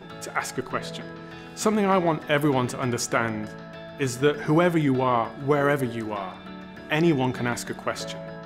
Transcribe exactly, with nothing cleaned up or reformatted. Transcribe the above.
to ask a question. Something I want everyone to understand is that whoever you are, wherever you are, anyone can ask a question.